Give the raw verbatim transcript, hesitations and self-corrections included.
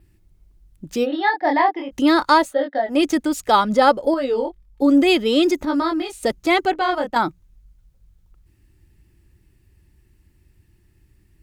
जेह्ड़ियां कलाकृतियां हासल करने च तुस कामयाब होए ओ, उं'दे रेंज थमां में सच्चैं प्रभावत आं।